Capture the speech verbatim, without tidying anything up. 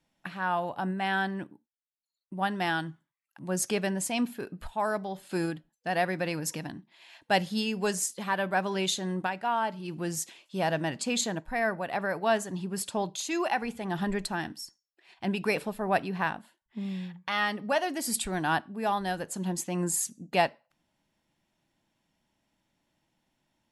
how a man, one man was given the same food, horrible food that everybody was given, but he was, had a revelation by God. He was, he had a meditation, a prayer, whatever it was. And he was told, chew everything a hundred times and be grateful for what you have. Mm. And whether this is true or not, we all know that sometimes things get